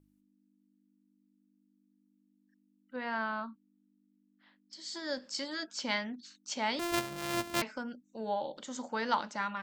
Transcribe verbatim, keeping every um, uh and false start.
对啊，就是其实前前一还和我就是回老家嘛，